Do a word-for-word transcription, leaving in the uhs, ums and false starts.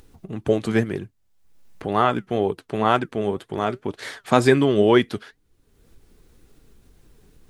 um ponto vermelho. Pra um lado e para um outro, para um lado e para um outro, para um lado e para outro. Fazendo um oito.